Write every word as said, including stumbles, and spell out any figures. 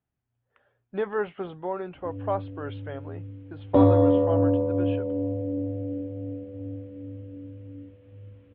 Nivers was born into a prosperous family. His father was farmer to the bishop.